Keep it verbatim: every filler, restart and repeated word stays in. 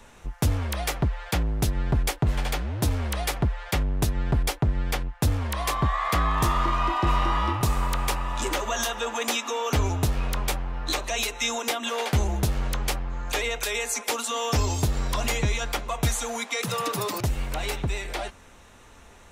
When you go low, laka yeti unyam logo, play play si kurzoro, oni ella tu papi se we can go.